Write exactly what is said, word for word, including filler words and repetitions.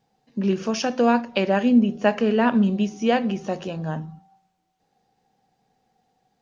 Glifosatoak eragin ditzakeela minbiziak gizakiengan.